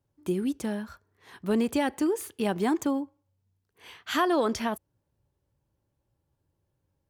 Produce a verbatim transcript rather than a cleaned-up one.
dès huit heures. Bon été à tous et à bientôt. Hallo und herzlich